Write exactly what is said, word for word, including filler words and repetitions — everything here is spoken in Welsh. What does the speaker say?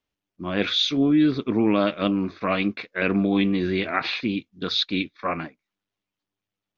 Mae'r swydd rhywle yn Ffrainc er mwyn iddi allu dysgu Ffrangeg.